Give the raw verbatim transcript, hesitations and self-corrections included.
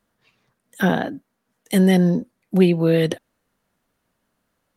Uh, and then we would